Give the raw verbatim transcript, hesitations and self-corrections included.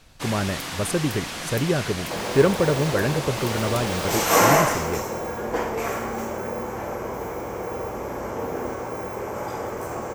க்குமான வசதிகள் சரியாகவும் திறம்படவும் வழங்கப்பட்டுள்ளனவா என்பதை உறுதி செய்ய